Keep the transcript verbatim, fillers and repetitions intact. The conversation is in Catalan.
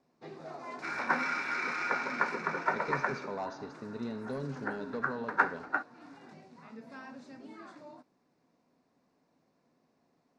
Aquestes fal·làcies tindrien, doncs, una doble lectura.